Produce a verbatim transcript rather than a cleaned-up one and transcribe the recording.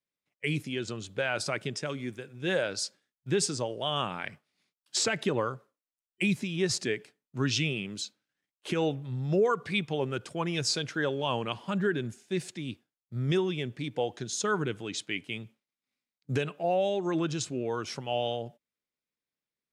atheism's best, I can tell you that this, this is a lie. Secular, atheistic regimes killed more people in the twentieth century alone, one hundred fifty million people, conservatively speaking, than all religious wars from all